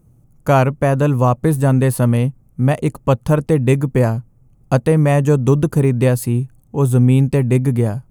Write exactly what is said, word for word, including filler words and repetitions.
ਘਰ ਪੈਦਲ ਵਾਪਸ ਜਾਂਦੇ ਸਮੇਂ ਮੈਂ ਇੱਕ ਪੱਥਰ 'ਤੇ ਡਿੱਗ ਪਿਆ ਅਤੇ ਮੈਂ ਜੋ ਦੁੱਧ ਖ਼ਰੀਦਿਆ ਸੀ ਉਹ ਜ਼ਮੀਨ 'ਤੇ ਡਿੱਗ ਗਿਆ।